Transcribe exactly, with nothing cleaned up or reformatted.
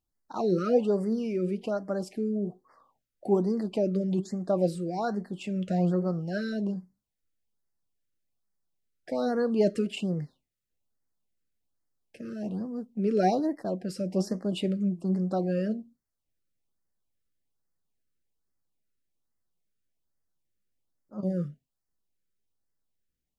A Loud, eu vi, eu vi que ela, parece que o Coringa, que é o dono do time, tava zoado, que o time não tava jogando nada. Caramba, e é teu time? Caramba, milagre, cara. O pessoal torce pra um time que não, que não tá ganhando. Ah,